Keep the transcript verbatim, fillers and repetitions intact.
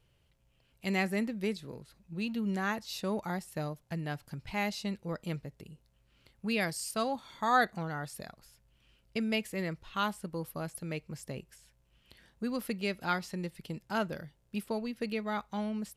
And as individuals, we do not show ourselves enough compassion or empathy. We are so hard on ourselves. It makes it impossible for us to make mistakes. We will forgive our significant other before we forgive our own mistakes.